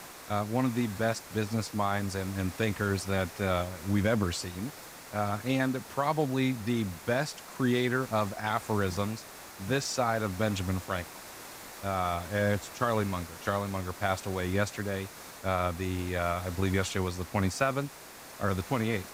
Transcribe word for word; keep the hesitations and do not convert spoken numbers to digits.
uh, one of the best business minds and, and thinkers that uh, we've ever seen, uh, and probably the best creator of aphorisms this side of Benjamin Franklin. Uh, it's Charlie Munger. Charlie Munger passed away yesterday. Uh, the uh, I believe yesterday was the twenty-seventh or the twenty-eighth.